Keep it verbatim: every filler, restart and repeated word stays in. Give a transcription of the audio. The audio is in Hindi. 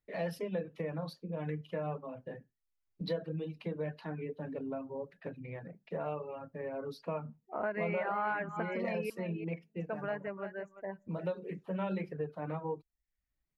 ऐसे लगते हैं ना उसके गाने, क्या बात है। जद मिलके बैठांगे ता गल्ला बहुत करनिया ने, क्या बात है यार उसका। अरे मतलब यार सच ये में ये ऐसे लिख इसका देता बड़ा ना, जबरदस्त है। मतलब इतना लिख देता ना वो।